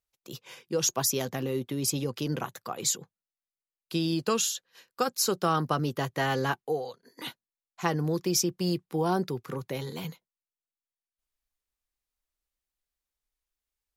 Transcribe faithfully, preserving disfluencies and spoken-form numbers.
jospa sieltä löytyisi jokin ratkaisu. Kiitos, katsotaanpa mitä täällä on. Hän mutisi piippuaan tuprutellen.